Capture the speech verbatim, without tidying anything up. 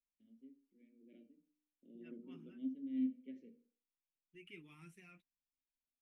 कहाँ से ट्रेन वगैरह से? या और फिर वहां वहाँ से मैं कैसे? देखिए वहां से आप